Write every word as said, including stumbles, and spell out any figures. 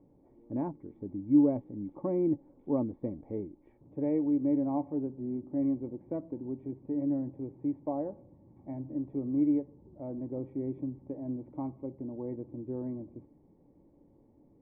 And after said the U S and Ukraine were on the same page. Today we made an offer that the Ukrainians have accepted, which is to enter into a ceasefire and into immediate uh, negotiations to end this conflict in a way that's enduring and sustainable.